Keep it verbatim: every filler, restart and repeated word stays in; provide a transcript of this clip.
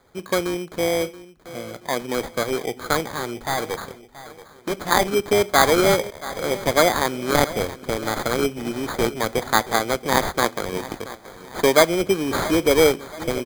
میکنیم که آزمایشگاه‌های اوکراین امن‌تر بشه. یه طرحیه که برای ارتقای امنیته که مثلا یک ویروس یک ماده خطرناک نشر نکنه. صحبت اینه که روسیه داره